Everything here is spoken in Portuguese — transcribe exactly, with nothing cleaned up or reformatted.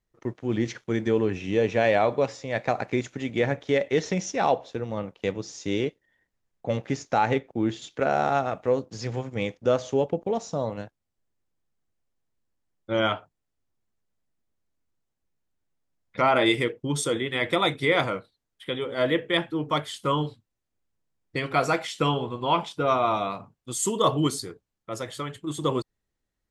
por política, por ideologia, já é algo assim, aquela, aquele tipo de guerra que é essencial para o ser humano, que é você conquistar recursos para o desenvolvimento da sua população, né? É. Cara, e recurso ali, né? Aquela guerra, acho que ali, ali perto do Paquistão, tem o Cazaquistão, no norte da, do sul da Rússia. O Cazaquistão é tipo do sul da Rússia.